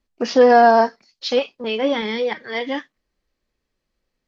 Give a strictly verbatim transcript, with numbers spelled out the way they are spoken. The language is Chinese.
不是谁哪个演员演的来着？